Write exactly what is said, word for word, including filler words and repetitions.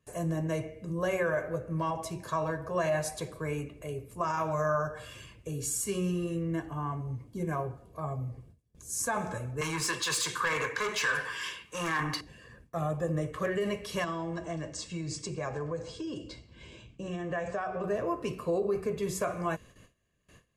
And then they layer it with multicolored glass to create a flower, a scene, um, you know, um, something. They use it just to create a picture. And uh, then they put it in a kiln and it's fused together with heat. And I thought, well, that would be cool. We could do something like